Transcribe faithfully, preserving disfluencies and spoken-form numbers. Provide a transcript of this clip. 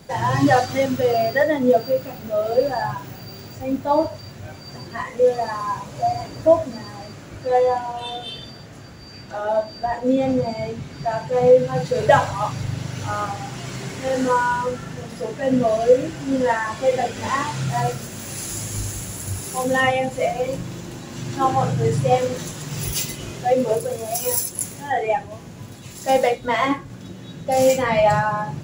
đã nhập thêm về rất là nhiều cây cảnh mới và xanh tốt, chẳng hạn như là cây hạnh phúc này, cây uh, uh, vạn niên này, và cây hoa chuối đỏ, uh, thêm uh, một số cây mới như là cây bạch mã. Đây, hôm nay em sẽ cho mọi người xem cây mới của nhà em, rất là đẹp. Cây bạch mã, cây này uh,